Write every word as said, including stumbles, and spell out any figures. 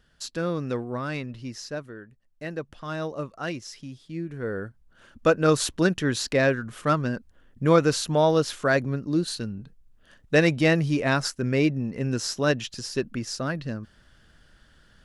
stone the rind he severed, and a pile of ice he hewed her, but no splinters scattered from it, nor the smallest fragment loosened. Then again he asked the maiden in the sledge to sit beside him.